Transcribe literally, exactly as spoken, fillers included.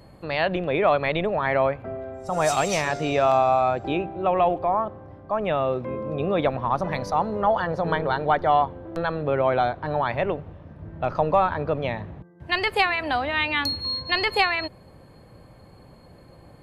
Mẹ đã đi Mỹ rồi, mẹ đi nước ngoài rồi. Xong rồi ở nhà thì uh, chỉ lâu lâu có có nhờ những người dòng họ, xong hàng xóm nấu ăn, xong mang đồ ăn qua cho. Năm vừa rồi là ăn ở ngoài hết luôn, là không có ăn cơm nhà. Năm tiếp theo em nấu cho anh ăn. Năm tiếp theo em